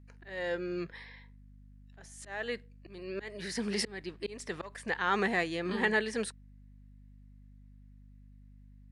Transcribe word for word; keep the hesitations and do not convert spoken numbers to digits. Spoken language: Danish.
Øhm, og særligt min mand, jo, som ligesom er de eneste voksne arme herhjemme, mm. han har ligesom